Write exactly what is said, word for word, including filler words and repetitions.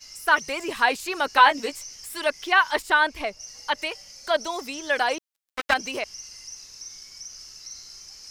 ਸਾਡੇ ਰਿਹਾਇਸ਼ੀ ਮਕਾਨ ਵਿੱਚ ਸੁਰੱਖਿਆ ਅਸ਼ਾਂਤ ਹੈ ਅਤੇ ਕਦੋਂ ਵੀ ਲੜਾਈ ਹੋ ਜਾਂਦੀ ਹੈ।